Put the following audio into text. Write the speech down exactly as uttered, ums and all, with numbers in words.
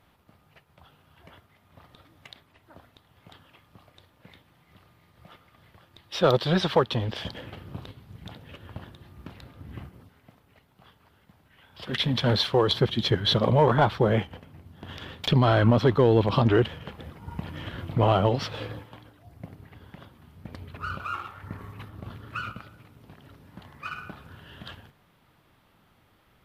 So today's the fourteenth. thirteen times four is fifty-two, so I'm over halfway to my monthly goal of one hundred miles.